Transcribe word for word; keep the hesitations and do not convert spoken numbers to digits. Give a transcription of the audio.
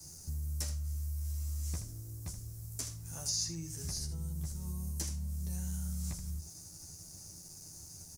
I see the sun go down.